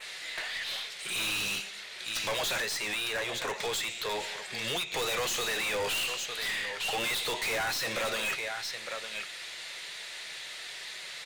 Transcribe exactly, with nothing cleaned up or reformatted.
y vamos a recibir, hay un propósito muy poderoso de Dios con esto que ha sembrado en el